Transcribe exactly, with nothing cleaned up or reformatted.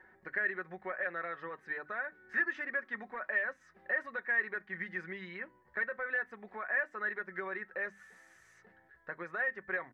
Такая, ребят, буква N оранжевого цвета. Следующая, ребятки, буква S. S вот такая, ребятки, в виде змеи. Когда появляется буква S, она, ребята, говорит S. Такой, знаете, прям